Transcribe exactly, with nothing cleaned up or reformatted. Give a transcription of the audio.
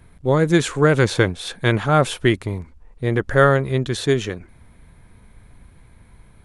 Why this reticence and half-speaking and apparent indecision?